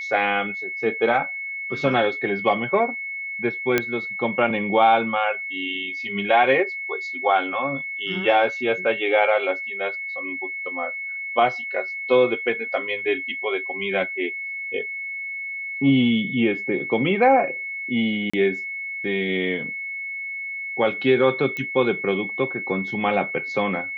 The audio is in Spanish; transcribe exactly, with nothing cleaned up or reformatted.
Sam's, etcétera, pues son a los que les va mejor. Después los que compran en Walmart y similares, pues igual, ¿no? Y uh-huh. ya así hasta llegar a las tiendas que son un poquito más básicas. Todo depende también del tipo de comida que... Eh, y, y este, comida y este... cualquier otro tipo de producto que consuma la persona.